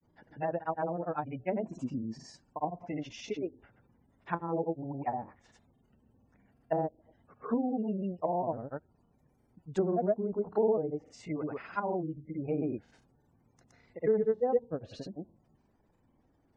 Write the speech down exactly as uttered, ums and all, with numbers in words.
that our identities often shape how we act, that who we are directly correlates to how we behave. If you're a dead person,